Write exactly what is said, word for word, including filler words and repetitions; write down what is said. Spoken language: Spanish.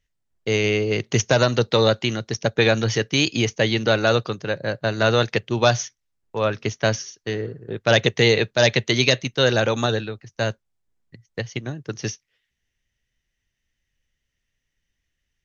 eh, te está dando todo a ti, no te está pegando hacia ti y está yendo al lado contra, a- al lado al que tú vas o al que estás, eh, para que te, para que te llegue a ti todo el aroma de lo que está, este, así, ¿no? Entonces,